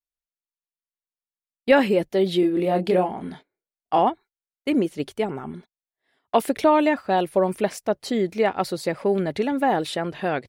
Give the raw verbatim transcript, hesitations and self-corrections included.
Jag heter Julia Gran. Ja, det är mitt riktiga namn. Av förklarliga skäl får de flesta tydliga associationer till en välkänd högtalare